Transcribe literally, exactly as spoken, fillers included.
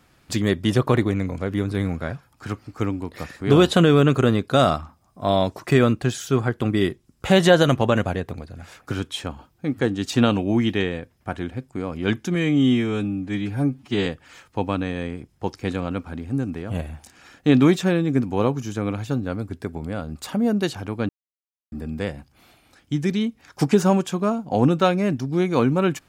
움직임에 미적거리고 있는 건가요? 미온적인 건가요? 그런 그런 것 같고요. 노회찬 의원은 그러니까 어, 국회의원 특수활동비 폐지하자는 법안을 발의했던 거잖아요. 그렇죠. 그러니까 이제 지난 오일에 발의를 했고요. 열두 명의 의원들이 함께 법안의 법 개정안을 발의했는데요. 예. 예, 노회찬 의원이 근데 뭐라고 주장을 하셨냐면 그때 보면 참여연대 자료가 있는데 이들이 국회 사무처가 어느 당에 누구에게 얼마를